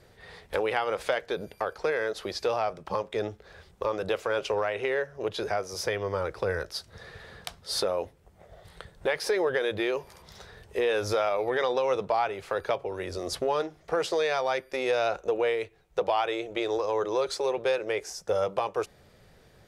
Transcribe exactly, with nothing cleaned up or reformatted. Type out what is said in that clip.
And we haven't affected our clearance. We still have the pumpkin on the differential right here, which has the same amount of clearance. So next thing we're going to do is uh, we're going to lower the body for a couple reasons. One, personally, I like the, uh, the way the body being lowered looks a little bit. It makes the bumpers